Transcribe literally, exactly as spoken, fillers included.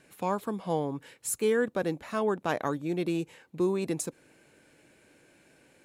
far from home, scared but empowered by our unity, buoyed and supported